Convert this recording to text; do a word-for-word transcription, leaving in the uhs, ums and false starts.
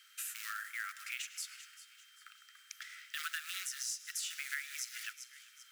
for your applications. And what that means is it should be very easy to deploy.